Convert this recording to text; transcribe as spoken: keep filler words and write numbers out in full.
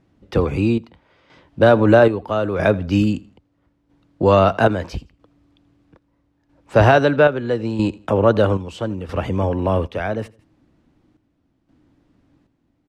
التوحيد. باب لا يقال عبدي وأمتي. فهذا الباب الذي أورده المصنف رحمه الله تعالى